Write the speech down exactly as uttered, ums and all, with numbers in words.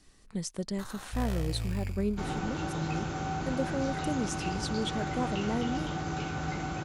witnessed the death of pharaohs who had reigned a few months only, and the fall of dynasties which had gathered land near.